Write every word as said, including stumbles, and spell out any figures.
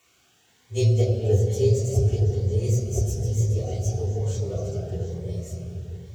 Neben der Universität des Peloponnes ist dies die einzige Hochschule auf dem Peloponnes.